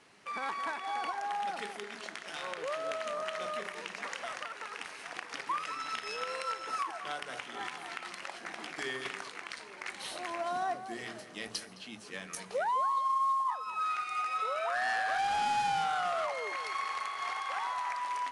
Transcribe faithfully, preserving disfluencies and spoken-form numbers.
Ma che felicità! Ma che felicità! Guarda qui, tutte, tutte niente amicizie, eh, non è che...